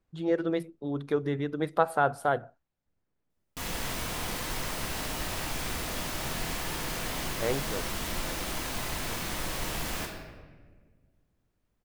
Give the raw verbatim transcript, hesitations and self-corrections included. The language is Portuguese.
dinheiro do mês, o que eu devia do mês passado, sabe? É, então.